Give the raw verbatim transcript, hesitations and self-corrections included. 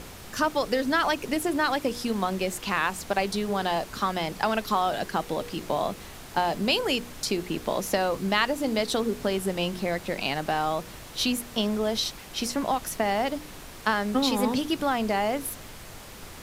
couple, there's not like, this is not like a humongous cast, but I do want to comment, I want to call out a couple of people, uh, mainly two people. So Madison Mitchell, who plays the main character, Annabelle, she's English, she's from Oxford, um, she's in Peaky Blinders.